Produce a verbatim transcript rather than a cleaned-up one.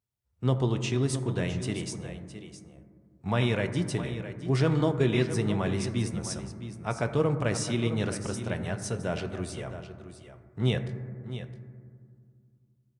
Но получилось куда интереснее. Мои родители уже много лет занимались бизнесом, о котором просили не распространяться даже друзьям. Нет, нет.